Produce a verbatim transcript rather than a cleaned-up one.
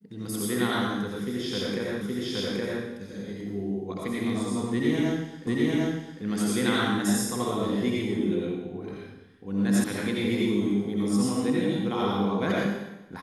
المسؤولين عن تدخيل الشركات تدخيل الشركات يبقوا واقفين ينظموا الدنيا الدنيا المسؤولين عن الناس الطلبه اللي هيجي والناس خارجين يجوا وينظموا الدنيا دول على البوابات